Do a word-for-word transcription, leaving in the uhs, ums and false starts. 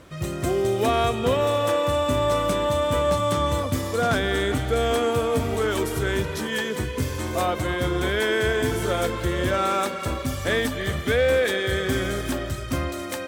O amor, pra então eu senti a beleza que há em viver